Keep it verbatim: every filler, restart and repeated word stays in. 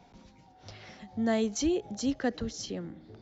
найди дико тусим